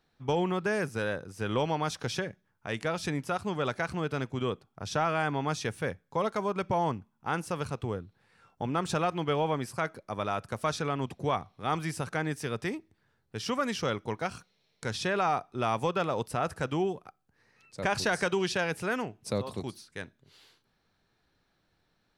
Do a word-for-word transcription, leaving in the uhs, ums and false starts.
בואו נודה, זה, זה לא ממש קשה. העיקר שניצחנו ולקחנו את הנקודות. השער היה ממש יפה. כל הכבוד לפאון, אנסה וחתואל. אמנם שלטנו ברוב המשחק, אבל ההתקפה שלנו תקועה. רמזי שחקן יצירתי? ושוב אני שואל, כל כך קשה לה, לעבוד על הוצאת כדור, כך חוץ. שהכדור יישאר אצלנו? צעות חוץ. חוץ, כן.